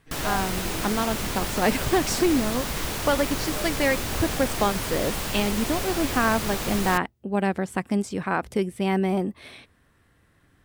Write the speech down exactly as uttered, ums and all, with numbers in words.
Um, I'm not on TikTok, so I don't actually know. But, like, it's just, like, very quick responses, and you don't really have, like, in that whatever seconds you have to examine